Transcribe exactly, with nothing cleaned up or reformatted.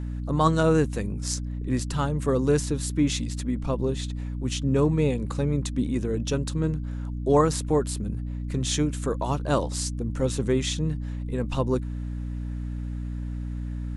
Among other things, it is time for a list of species to be published which no man claiming to be either a gentleman or a sportsman can shoot for aught else than preservation in a public